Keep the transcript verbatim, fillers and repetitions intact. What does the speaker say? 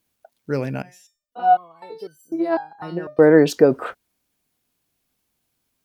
Really nice. Oh, I just yeah, I know birders go cr